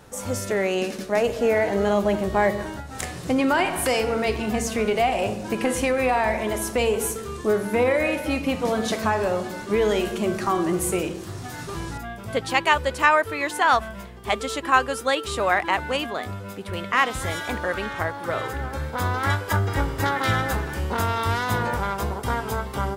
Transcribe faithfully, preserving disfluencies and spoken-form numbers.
It's history right here in the middle of Lincoln Park. And you might say we're making history today because here we are in a space where very few people in Chicago really can come and see. To check out the tower for yourself, head to Chicago's Lakeshore at Waveland between Addison and Irving Park Road.